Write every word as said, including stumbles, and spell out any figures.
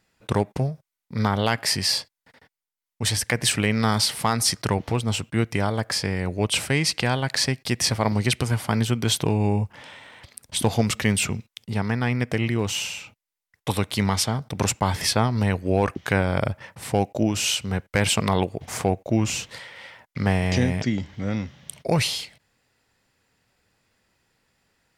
τρόπο να αλλάξεις. Ουσιαστικά τι σου λέει, ένας fancy τρόπος να σου πει ότι άλλαξε watch face και άλλαξε και τις εφαρμογές που θα εμφανίζονται στο, στο home screen σου. Για μένα είναι τελείως... Το δοκίμασα, το προσπάθησα με work focus, με personal focus, με... Και τι, δεν... Όχι.